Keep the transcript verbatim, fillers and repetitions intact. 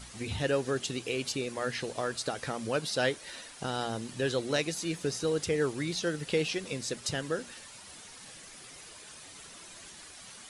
If you head over to the A T A Martial Arts dot com website, um, there's a Legacy Facilitator recertification in September.